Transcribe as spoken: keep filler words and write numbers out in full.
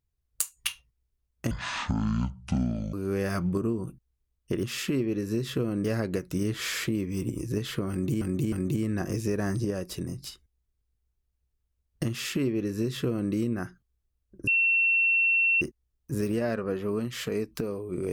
Engurube ya bururu eri shusha ibiri z'eshonda ahagati y'eshusha ibiri z'eshonda ina ez'erangi ya kinekye. Eshusha ibiri z'eshonda ina ziri aha rubaju rw'eshusha eyetoroirwe.